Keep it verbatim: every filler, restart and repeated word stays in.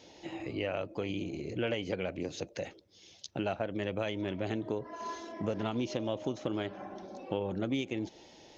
या कोई लड़ाई झगड़ा भी हो सकता है। अल्लाह हर मेरे भाई मेरे बहन को बदनामी से महफूज फरमाए और नबी करीम